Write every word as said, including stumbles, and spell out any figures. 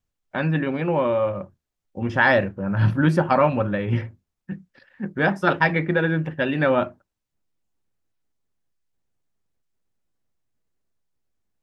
انزل يومين و... ومش عارف انا فلوسي حرام ولا ايه. بيحصل حاجه كده لازم تخلينا وقت.